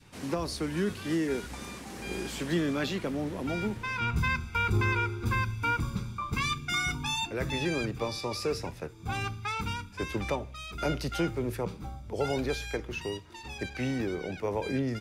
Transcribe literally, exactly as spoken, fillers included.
Dans ce lieu qui est euh, sublime et magique à mon, à mon goût. La cuisine, on y pense sans cesse, en fait. C'est tout le temps. Un petit truc peut nous faire rebondir sur quelque chose. Et puis, euh, on peut avoir une idée.